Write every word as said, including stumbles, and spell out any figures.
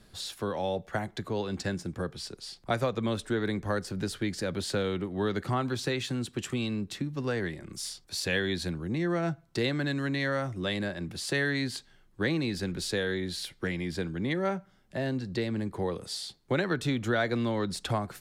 for all practical intents and purposes. I thought the most riveting parts of this week's episode were the conversations between two Valyrians, Viserys and Rhaenyra, Daemon and Rhaenyra, Laena and Viserys, Rhaenys and Viserys, Rhaenys and Rhaenyra, and Daemon and Corlys. Whenever two dragon lords talk